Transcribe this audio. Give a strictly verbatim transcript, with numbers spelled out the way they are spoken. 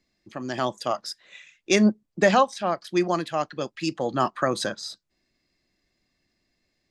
from the health talks. In the health talks, we want to talk about people, not process.